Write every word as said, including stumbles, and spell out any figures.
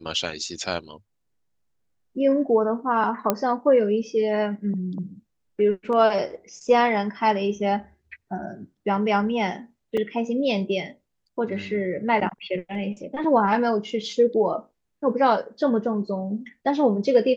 什么陕西菜吗？英国的话，好像会有一些，嗯，比如说西安人开的一些，嗯，biang biang 面，就是开一些面店，或者嗯，是卖凉皮儿的那些，但是我还没有去吃过，那我不知道正不正宗。但是我们这个地